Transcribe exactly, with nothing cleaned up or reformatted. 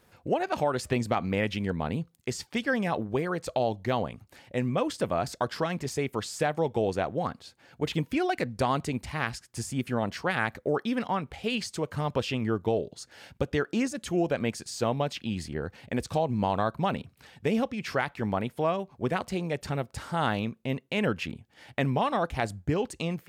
One of the hardest things about managing your money is figuring out where it's all going. And most of us are trying to save for several goals at once, which can feel like a daunting task to see if you're on track or even on pace to accomplishing your goals. But there is a tool that makes it so much easier, and it's called Monarch Money. They help you track your money flow without taking a ton of time and energy. And Monarch has built-in